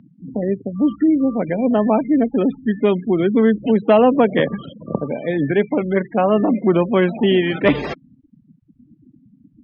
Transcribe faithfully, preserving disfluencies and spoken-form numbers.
Păi, să vă știi să fac, dar mașina că l'ospito în pudă, tu mi pui stala perché? Il drepo al mercato non può poi stare.